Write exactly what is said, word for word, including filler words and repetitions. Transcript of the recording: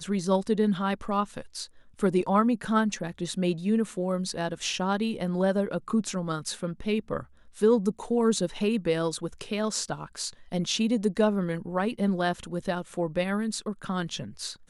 resulted in high profits, for the army contractors made uniforms out of shoddy and leather accoutrements from paper, filled the cores of hay bales with kale stalks, and cheated the government right and left without forbearance or conscience.